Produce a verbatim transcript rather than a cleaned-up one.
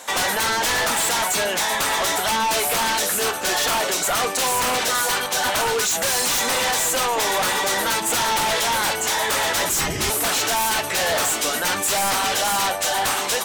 einen Sattel und drei Gangknüppel, Schaltungsautomat. Oh, ich wünsch mir so ein Bonanza-Rad, ein super starkes Bonanza-Rad mit